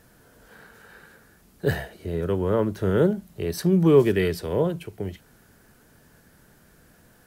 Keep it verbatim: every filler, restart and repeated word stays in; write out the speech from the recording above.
예, 여러분 아무튼 예, 승부욕에 대해서 조금